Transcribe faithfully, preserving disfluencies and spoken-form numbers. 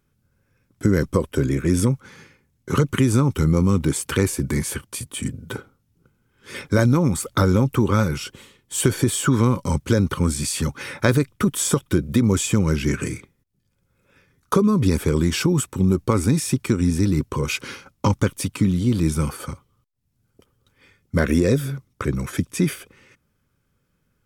peu importe les raisons, représente un moment de stress et d'incertitude. L'annonce à l'entourage se fait souvent en pleine transition, avec toutes sortes d'émotions à gérer. Comment bien faire les choses pour ne pas insécuriser les proches, en particulier les enfants? Marie-Ève, prénom fictif,